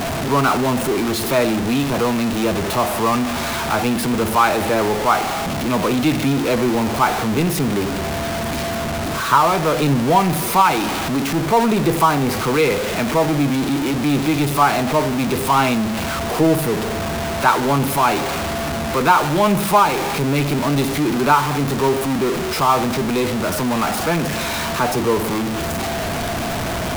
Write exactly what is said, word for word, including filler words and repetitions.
run at one forty was fairly weak. I don't think he had a tough run. I think some of the fighters there were quite, you know, but he did beat everyone quite convincingly. However, in one fight, which would probably define his career and probably be, it'd be his biggest fight and probably define Crawford, that one fight. But that one fight can make him undisputed without having to go through the trials and tribulations that someone like Spence had to go through.